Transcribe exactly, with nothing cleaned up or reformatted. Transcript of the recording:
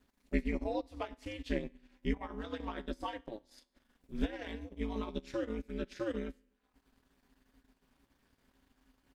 If you hold to my teaching, you are really my disciples. Then you will know the truth, and the truth